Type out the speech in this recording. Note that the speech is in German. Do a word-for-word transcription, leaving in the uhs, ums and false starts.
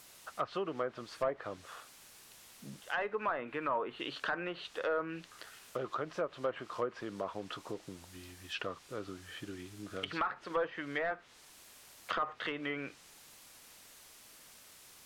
Ach so, du meinst im Zweikampf? Allgemein, genau. Ich, ich kann nicht... Ähm, Weil du könntest ja zum Beispiel Kreuzheben machen, um zu gucken, wie, wie stark, also wie viel du heben kannst. Ich mache zum Beispiel mehr Krafttraining